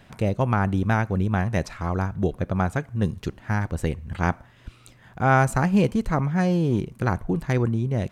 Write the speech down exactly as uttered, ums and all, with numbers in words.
แกก็มาดีมากกว่านี้มาตั้งแต่เช้าละบวกไปประมาณสัก หนึ่งจุดห้าเปอร์เซ็นต์ นะครับสาเหตุที่ทำให้ตลาดหุ้นไทยวันนี้เนี่ย